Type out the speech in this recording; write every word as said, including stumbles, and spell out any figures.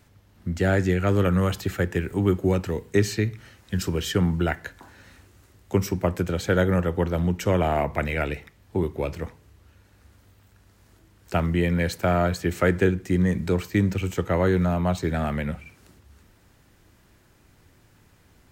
Ya ha llegado la nueva Street Fighter V cuatro S en su versión Black, con su parte trasera que nos recuerda mucho a la Panigale V cuatro. También esta Street Fighter tiene doscientos ocho caballos nada más y nada menos.